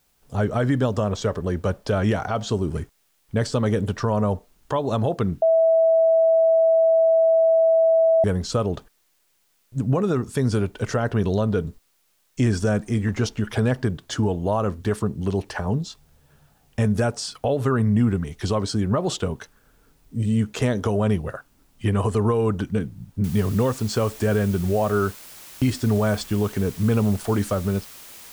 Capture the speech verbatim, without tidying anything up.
I, I've emailed Donna separately, but uh, yeah, absolutely. Next time I get into Toronto, probably I'm hoping getting settled. One of the things that attracted me to London is that you're just you're connected to a lot of different little towns, and that's all very new to me because obviously in Revelstoke you can't go anywhere. You know, the road, you know, north and south dead end and water, east and west, you're looking at minimum forty-five minutes.